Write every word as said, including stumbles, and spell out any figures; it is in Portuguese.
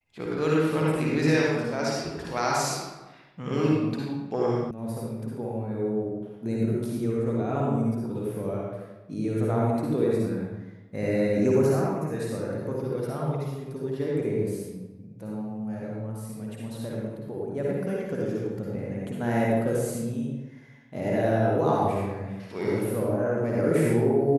Jogador Infantil dois é um clássico, clássico, muito bom. Nossa, muito bom. Eu lembro que eu jogava muito God of War e eu jogava muito dois, né? É, e eu gostava muito da história, porque eu gostava muito de mitologia grega, assim. Então era uma, assim, uma atmosfera muito boa. E a mecânica do jogo também, né? Que na época, assim, era o auge, né? God of War era o melhor jogo.